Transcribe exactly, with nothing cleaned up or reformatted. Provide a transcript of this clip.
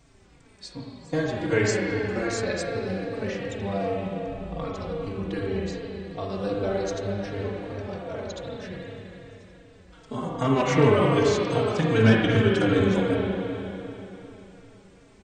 It's not, it's a very simple process, but then the questions why aren't other people doing it? Are there low barriers to entry or quite high barriers to entry? I'm not sure about this. I think we may be because we're telling them.